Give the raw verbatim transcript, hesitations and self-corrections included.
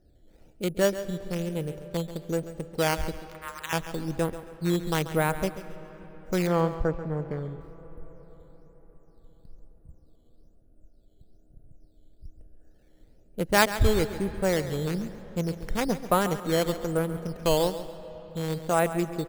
It does contain an extensive list of graphics. I ask that you don't use my graphics for your own personal gain. It's actually a two-player game, and it's kind of fun if you're able to learn the controls, and so I'd read the